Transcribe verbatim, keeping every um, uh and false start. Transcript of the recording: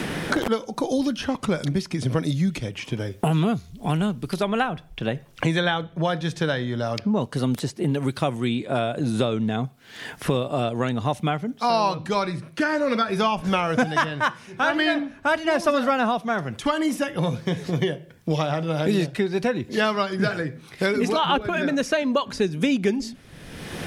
Look, look at all the chocolate and biscuits in front of you, Kedge, today. I know, I know, because I'm allowed today. He's allowed. Why just today are you allowed? Well, because I'm just in the recovery uh, zone now for uh, running a half marathon. So, oh, God, he's going on about his half marathon again. I mean... Know, how do you know if someone's run a half marathon? twenty seconds... yeah. Why? I don't know how you know. Because they tell you. Yeah, right, exactly. It's what, like I put him in the same box as vegans.